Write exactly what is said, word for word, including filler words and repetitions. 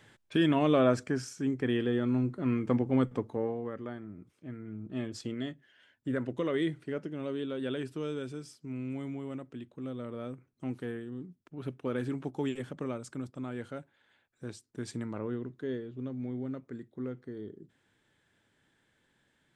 Sí, no, la verdad es que es increíble. Yo nunca, mm, tampoco me tocó verla en, en, en el cine y tampoco la vi. Fíjate que no la vi, la- ya la he visto dos veces. Muy, muy buena película, la verdad. Aunque pues, se podría decir un poco vieja, pero la verdad es que no es tan vieja. Este, sin embargo, yo creo que es una muy buena película que